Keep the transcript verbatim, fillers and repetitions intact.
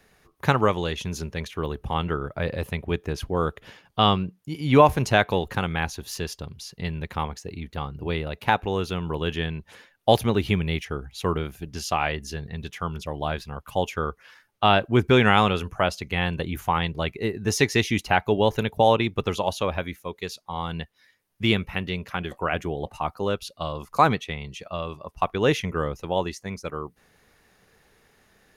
kind of revelations and things to really ponder, I, I think, with this work. Um, you often tackle kind of massive systems in the comics that you've done, the way like capitalism, religion, ultimately human nature sort of decides and, and determines our lives and our culture. Uh, with Billionaire Island, I was impressed again that you find like it, the six issues tackle wealth inequality, but there's also a heavy focus on the impending kind of gradual apocalypse of climate change, of, of population growth, of all these things that are